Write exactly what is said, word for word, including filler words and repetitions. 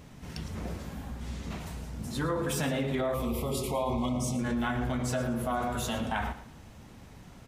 zero percent A P R for the first twelve months, and then nine point seven five percent after.